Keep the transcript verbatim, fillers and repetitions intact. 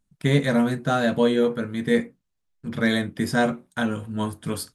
¿Qué herramienta de apoyo permite ralentizar a los monstruos